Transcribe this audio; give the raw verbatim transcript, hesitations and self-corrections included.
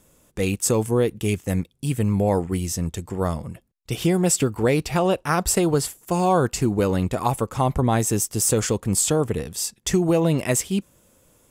Bates over it gave them even more reason to groan. To hear Mister Gray tell it, Apsey was far too willing to offer compromises to social conservatives, too willing as he